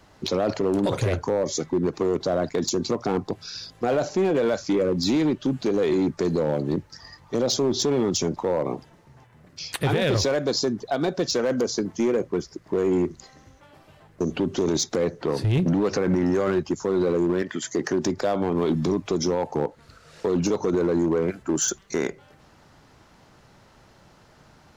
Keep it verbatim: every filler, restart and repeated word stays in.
tra l'altro uno okay. che ha corsa, quindi puoi ruotare anche il centrocampo, ma alla fine della fiera giri tutti le, i pedoni e la soluzione non c'è ancora. È a, me piacerebbe senti- a me piacerebbe sentire questi, quei, con tutto il rispetto, sì? due o tre milioni di tifosi della Juventus che criticavano il brutto gioco o il gioco della Juventus e